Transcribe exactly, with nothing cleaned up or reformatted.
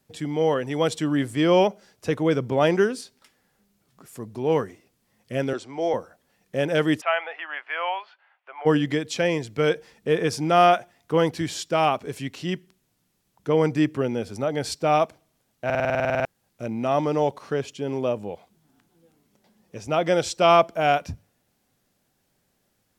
to more. And he wants to reveal, take away the blinders for glory. And there's more. And every time that he reveals, the more you get changed. But it's not going to stop if you keep going deeper in this. It's not going to stop at a nominal Christian level. It's not going to stop at